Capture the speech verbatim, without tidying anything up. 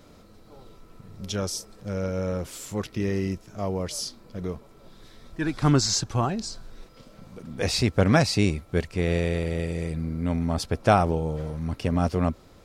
just uh, forty-eight hours ago. Did it come as a surprise? Beh sì, per me sì, perché non mi aspettavo, mi ha chiamato una